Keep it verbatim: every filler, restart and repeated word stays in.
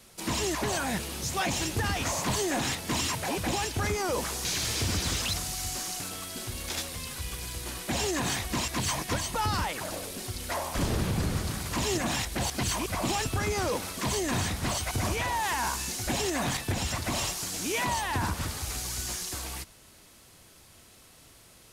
Slice and dice! One for you! Goodbye! One for you! Yeah! Yeah!